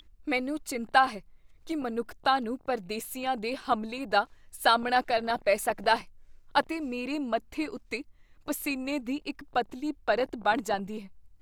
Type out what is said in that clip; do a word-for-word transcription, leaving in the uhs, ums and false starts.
ਮੈਨੂੰ ਚਿੰਤਾ ਹੈ ਕੀ ਮਨੁੱਖਤਾ ਨੂੰ ਪਰਦੇਸੀਆਂ ਦੇ ਹਮਲੇ ਦਾ ਸਾਹਮਣਾ ਕਰਨਾ ਪੈ ਸਕਦਾ ਹੈ ਅਤੇ ਮੇਰੇ ਮੱਥੇ ਉੱਤੇ ਪਸੀਨੇ ਦੀ ਇੱਕ ਪਤਲੀ ਪਰਤ ਬਣ ਜਾਂਦੀ ਹੈ।